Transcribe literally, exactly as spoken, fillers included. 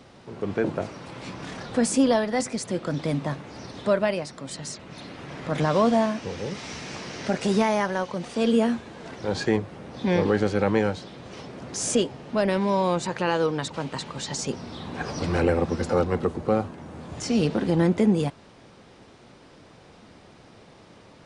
Muy contenta. Pues sí, la verdad es que estoy contenta. Por varias cosas. Por la boda, uh-huh. porque ya he hablado con Celia. Ah, sí. Mm. ¿Os vais a ser amigas? Sí. Bueno, hemos aclarado unas cuantas cosas, sí. Bueno, pues me alegro porque estabas muy preocupada. Sí, porque no entendía.